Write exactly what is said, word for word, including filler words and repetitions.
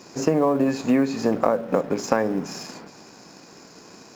Seeing all these views is an art, not a science.